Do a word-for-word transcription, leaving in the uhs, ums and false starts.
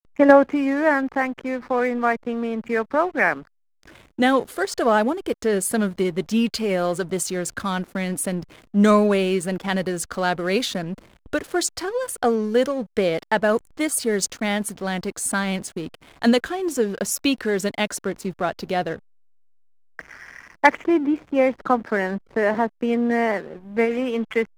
Hello to you, and thank you for inviting me into your program. Now, first of all, I want to get to some of the, the details of this year's conference and Norway's and Canada's collaboration. But first, tell us a little bit about this year's Transatlantic Science Week and the kinds of speakers and experts you've brought together. Actually, this year's conference uh, has been uh, very interesting